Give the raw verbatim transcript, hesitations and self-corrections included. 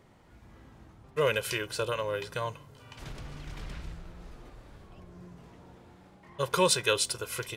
Throwing a few because I don't know where he's gone. Of course he goes to the freaking